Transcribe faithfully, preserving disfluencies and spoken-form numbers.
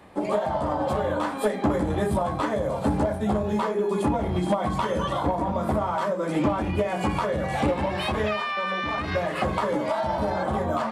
Take with it, it's unfair. That's the only way to explain these mic skills. Or homicide, hell, anybody gas is fair. The most fair, the most back to fail.